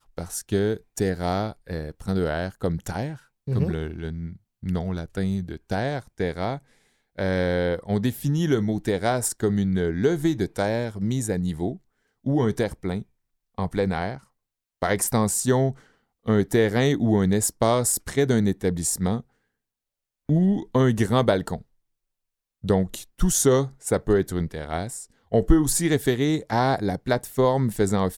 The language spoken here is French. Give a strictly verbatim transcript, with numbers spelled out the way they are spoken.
parce que terra euh, prend de R comme terre, mm-hmm. comme le, le nom latin de terre, terra. Euh, on définit le mot terrasse comme une levée de terre mise à niveau ou un terre-plein en plein air. Par extension, un terrain ou un espace près d'un établissement ou un grand balcon. Donc, tout ça, ça peut être une terrasse. On peut aussi référer à la plateforme faisant